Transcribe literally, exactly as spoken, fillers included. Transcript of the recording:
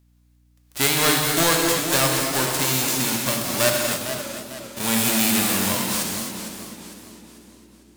January fourth, twenty fourteen, C M Punk left him when he needed him most.